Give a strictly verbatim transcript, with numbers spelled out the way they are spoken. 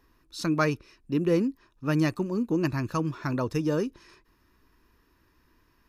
sân bay, điểm đến và nhà cung ứng của ngành hàng không hàng đầu thế giới.